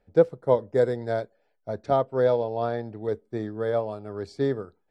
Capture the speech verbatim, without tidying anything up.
difficult getting that uh, top rail aligned with the rail on the receiver.